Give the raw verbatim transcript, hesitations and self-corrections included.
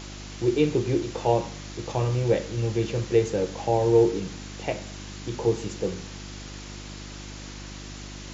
We aim to build econ economy where innovation plays a core role in tech ecosystem.